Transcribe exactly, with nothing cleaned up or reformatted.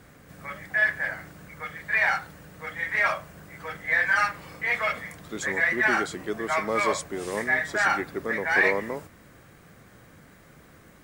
είκοσι τέσσερα, είκοσι τρία, είκοσι δύο, είκοσι ένα, είκοσι. Χρησιμοποιείται για συγκέντρωση μάζας πυρών σε συγκεκριμένο χρόνο